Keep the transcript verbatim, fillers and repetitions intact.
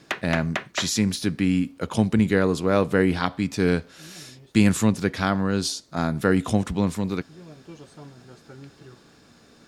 Um, she seems to be a company girl as well, very happy to be in front of the cameras and very comfortable in front of the